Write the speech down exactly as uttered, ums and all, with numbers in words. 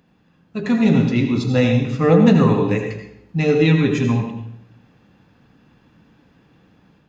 The community was named for a mineral lick near the original